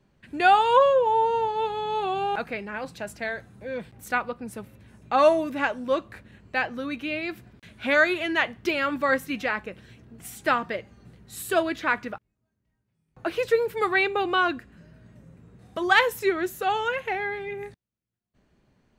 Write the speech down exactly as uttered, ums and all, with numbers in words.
No! Okay, Niall's chest hair. Ugh, stop looking so... Oh, that look that Louis gave. Harry in that damn varsity jacket. Stop it. So attractive. Oh, he's drinking from a rainbow mug. Bless your soul, Harry.